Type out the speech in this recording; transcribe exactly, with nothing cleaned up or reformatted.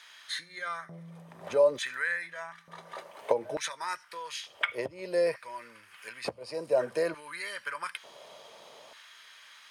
Cia, John Silveira, con Cusa Matos, Ediles, con el vicepresidente Antel Bouvier, pero más que...